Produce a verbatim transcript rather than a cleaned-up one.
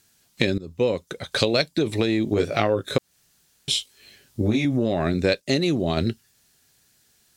in the book, collectively with our co-authors, we warn that anyone